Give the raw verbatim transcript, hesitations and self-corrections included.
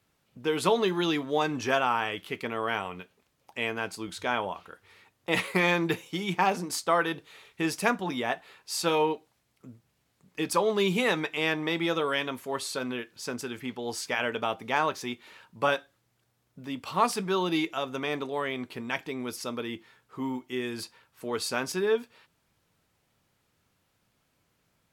there's only really one Jedi kicking around, and that's Luke Skywalker. And he hasn't started his temple yet, so it's only him and maybe other random Force-sensitive people scattered about the galaxy. But the possibility of the Mandalorian connecting with somebody who is Force-sensitive